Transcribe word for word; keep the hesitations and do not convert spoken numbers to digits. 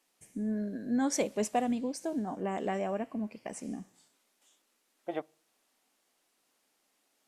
Mm, No sé, pues para mi gusto no, la, la de ahora como que casi no. Pues yo